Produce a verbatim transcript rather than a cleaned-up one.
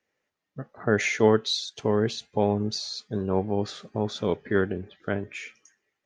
Her short stories, poems and novels also appeared in French.